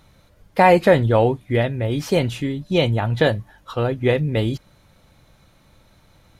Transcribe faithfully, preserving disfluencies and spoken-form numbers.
该镇由原梅县区燕阳镇和原梅